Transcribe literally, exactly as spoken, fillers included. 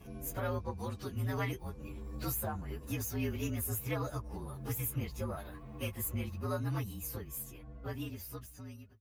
Справа по борту миновали Одни, ту самую, где в свое время застряла акула после смерти Лара. Эта смерть была на моей совести. Поверив в собственную непокорность.